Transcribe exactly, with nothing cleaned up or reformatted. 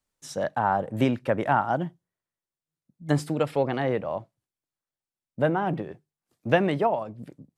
är vilka vi är. Den stora frågan är ju då, vem är du? Vem är jag?